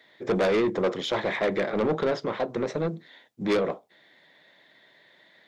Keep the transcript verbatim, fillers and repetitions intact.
تبقى ايه، تبقى ترشح لي حاجة. انا ممكن اسمع حد مثلا بيقرا،